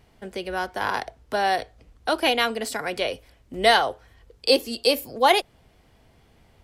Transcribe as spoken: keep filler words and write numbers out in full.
something about that. But, okay, now I'm going to start my day. No. If, if what it